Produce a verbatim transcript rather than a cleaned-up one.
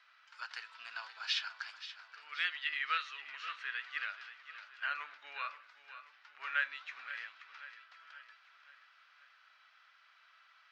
batari kumwe nawe bashakanye. Urebye ibibazo umushoferi agira nta nubwo wabona n'icyuma yemba.